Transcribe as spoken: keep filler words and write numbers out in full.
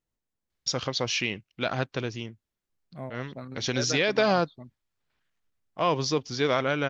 مثلا خمسة وعشرين، لا هات تلاتين. اه، فاهم؟ عشان عشان الزيادة كمان الزيادة هت... احسن. اه بالظبط، زيادة على الأقل